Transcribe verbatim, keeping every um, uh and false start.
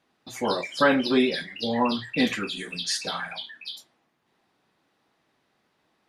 for a friendly and warm interviewing style.